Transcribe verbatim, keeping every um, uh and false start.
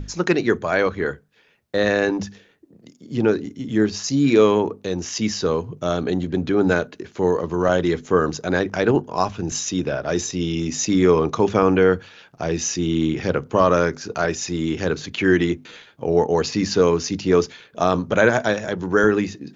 Just looking at your bio here, and you know, you're C E O and C I S O, um, and you've been doing that for a variety of firms. And I, I don't often see that. I see C E O and co-founder, I see head of products, I see head of security, or or C I S O, C T Os. Um, but I, I, I rarely